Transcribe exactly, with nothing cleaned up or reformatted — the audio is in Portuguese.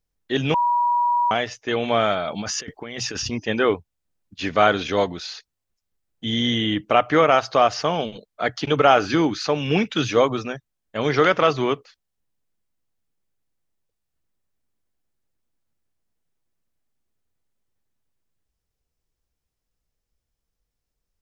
ele não mais ter uma, uma sequência assim, entendeu? De vários jogos. E para piorar a situação, aqui no Brasil são muitos jogos, né? É um jogo atrás do outro.